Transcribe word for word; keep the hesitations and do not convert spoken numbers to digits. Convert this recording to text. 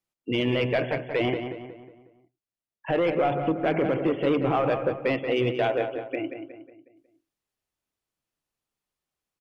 निर्णय कर सकते हैं, हर एक वास्तविकता के प्रति सही भाव रख सकते हैं, सही विचार रख सकते हैं।